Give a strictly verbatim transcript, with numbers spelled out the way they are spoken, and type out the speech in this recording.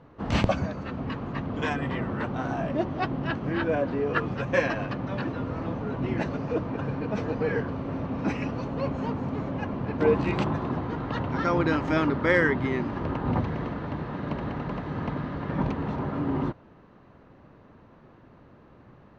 That ain't right. Whose idea was that? I was running over a deer. Over there. Reggie, I thought we done found a bear again.